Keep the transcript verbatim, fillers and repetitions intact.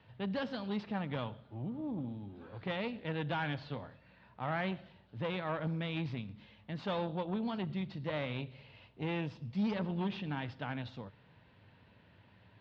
that doesn't at least kind of go, ooh, okay, at a dinosaur. All right? They are amazing. And so what we want to do today is de-evolutionize dinosaurs.